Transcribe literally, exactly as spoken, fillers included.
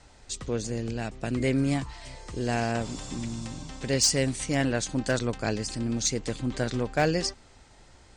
Después de la pandemia, la presencia en las juntas locales. Tenemos siete juntas locales.